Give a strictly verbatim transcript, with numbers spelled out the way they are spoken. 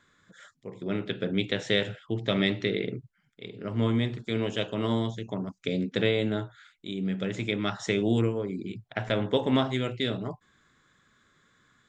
porque bueno, te permite hacer justamente eh, los movimientos que uno ya conoce, con los que entrena, y me parece que es más seguro y hasta un poco más divertido, ¿no?